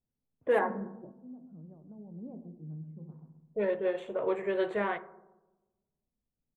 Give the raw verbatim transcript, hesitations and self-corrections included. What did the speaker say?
对啊，那我新的朋友，那我们也就只能去玩。对对，是的，我就觉得这样。